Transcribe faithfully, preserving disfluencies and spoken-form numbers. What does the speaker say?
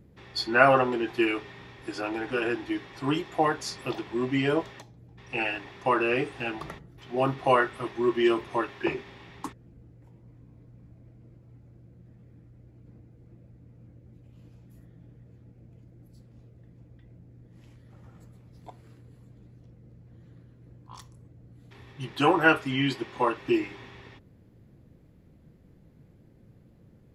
So now what I'm going to do is I'm going to go ahead and do three parts of the Rubio and part A and one part of Rubio part B. You don't have to use the part B.